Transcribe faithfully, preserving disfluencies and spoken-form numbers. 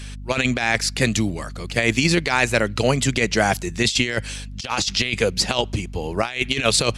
running backs can do work, okay? These are guys that are going to get drafted this year. Josh Jacobs help people, right? You know, so